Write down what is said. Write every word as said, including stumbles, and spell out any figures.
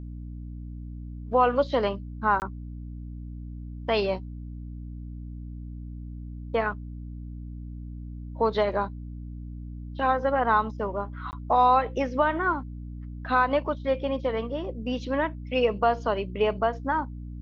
Volvo चलेंगे, हाँ। सही है। क्या हो जाएगा? चार सब आराम से होगा। और इस बार ना खाने कुछ लेके नहीं चलेंगे बीच में ना, ट्रे बस सॉरी बस ना